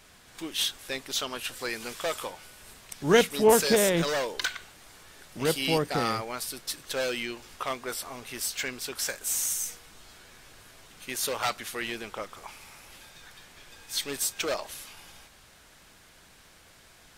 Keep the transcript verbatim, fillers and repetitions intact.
Push, thank you so much for playing Dunkoko. Rip four K. Says hello. Rip he, four K. Uh, wants to t tell you congrats on his stream success. He's so happy for you, Dunkoko. Smith's twelve.